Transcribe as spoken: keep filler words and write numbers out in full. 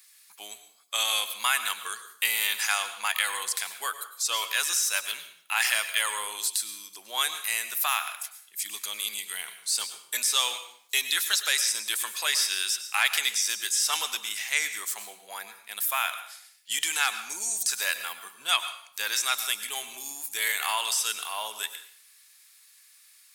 of my number and how my arrows kind of work. So as a seven, I have arrows to the one and the five, if you look on the Enneagram symbol. And so in different spaces and different places, I can exhibit some of the behavior from a one and a five. You do not move to that number. No, that is not the thing. You don't move there and all of a sudden all the